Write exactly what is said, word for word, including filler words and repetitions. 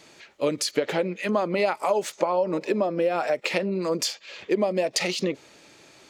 Und wir können immer mehr aufbauen und immer mehr erkennen und immer mehr Technik